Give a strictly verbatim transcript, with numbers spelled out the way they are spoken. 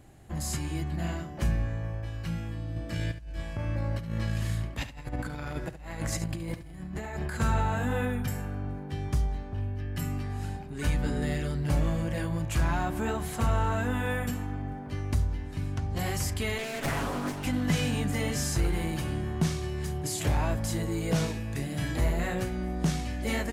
I see it now. Pack our bags and get in that car. Leave a little note and we'll drive real far. Let's get out, we can leave this city. Let's drive to the open air. Yeah,